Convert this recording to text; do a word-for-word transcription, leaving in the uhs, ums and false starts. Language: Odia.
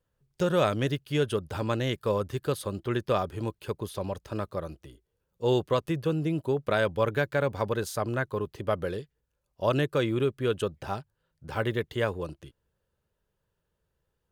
ଉତ୍ତର ଆମେରିକୀୟ ଯୋଦ୍ଧାମାନେ ଏକ ଅଧିକ ସନ୍ତୁଳିତ ଆଭିମୁଖ୍ୟକୁ ସମର୍ଥନ କରନ୍ତି ଓ ପ୍ରତିଦ୍ୱନ୍ଦ୍ୱୀଙ୍କୁ ପ୍ରାୟ ବର୍ଗାକାର ଭାବରେ ସାମ୍ନା କରୁଥିବାବେଳେ, ଅନେକ ୟୁରୋପୀୟ ଯୋଦ୍ଧା ଧାଡ଼ିରେ ଠିଆ ହୁଅନ୍ତି ।